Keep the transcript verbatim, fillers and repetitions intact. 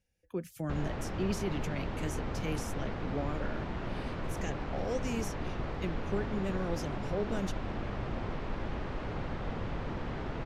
liquid form that's easy to drink because it tastes like water. It's got all these important minerals and a whole bunch